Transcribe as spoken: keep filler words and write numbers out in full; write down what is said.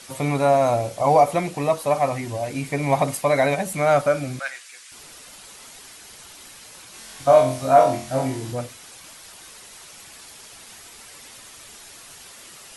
الفيلم ده هو افلامه كلها بصراحه رهيبه، اي فيلم واحد اتفرج عليه بحس ان انا فاهم منبهر كده. اه قوي قوي والله.